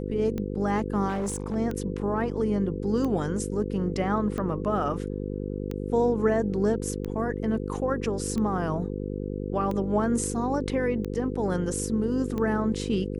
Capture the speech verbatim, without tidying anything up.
Big black eyes glance brightly into blue ones looking down from above. Full red lips part in a cordial smile, while the one solitary dimple in the smooth round cheek